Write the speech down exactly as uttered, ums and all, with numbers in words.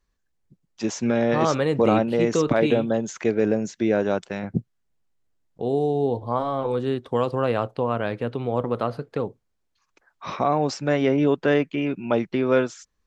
जिसमें हाँ, इस मैंने देखी पुराने तो थी। स्पाइडरमैन्स के विलन्स भी आ जाते हैं। ओ हाँ, मुझे थोड़ा थोड़ा याद तो आ रहा है, क्या तुम और बता सकते हो? हाँ, उसमें यही होता है कि मल्टीवर्स